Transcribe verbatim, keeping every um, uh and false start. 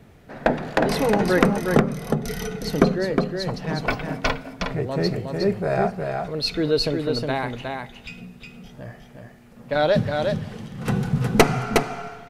This one won't break. Won't break. This one's great. This, great. this one's happy. happy. Okay, take, take, take that. that. I'm going to screw this in, from, this the in from the back. There, there. Got it, got it.